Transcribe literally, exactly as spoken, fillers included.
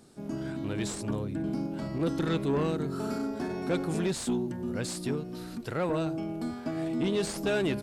Но весной на тротуарах, как в лесу, растет трава, и не станет